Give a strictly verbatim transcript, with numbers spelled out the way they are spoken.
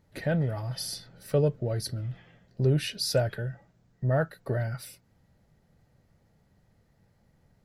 Ken Ross, Philip Weissman, Lush Sacker, Mark Graf.